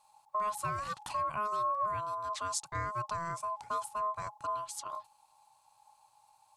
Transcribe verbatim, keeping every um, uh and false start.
Marcel had come early in the morning and dressed all the dolls and placed them about the nursery.